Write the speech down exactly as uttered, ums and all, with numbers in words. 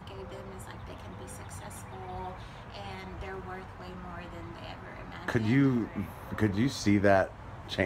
gave them is like they can be successful and they're worth way more than they ever imagined. Could you, could you see that